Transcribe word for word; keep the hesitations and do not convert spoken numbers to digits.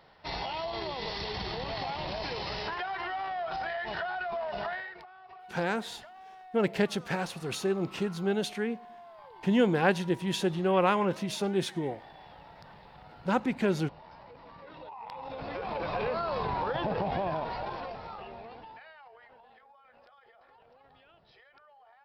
Pass? You want to catch a pass with our Salem Kids Ministry? Can you imagine if you said, you know what, I want to teach Sunday school? Not because there's